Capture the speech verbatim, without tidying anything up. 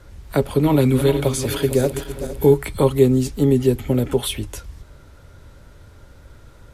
Apprenant la nouvelle par ses frégates, Hawke organise immédiatement la poursuite.